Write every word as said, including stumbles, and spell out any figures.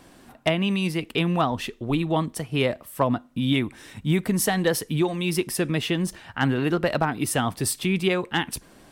any music in Welsh, we want to hear from you. You can send us your music submissions and a little bit about yourself to studio at